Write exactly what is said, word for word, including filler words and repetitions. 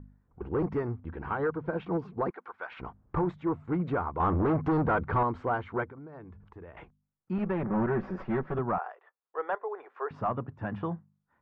With LinkedIn, you can hire professionals like a professional. Post your free job on linkedin dot com slash recommend today. eBay Motors is here for the ride. Remember when you first saw the potential?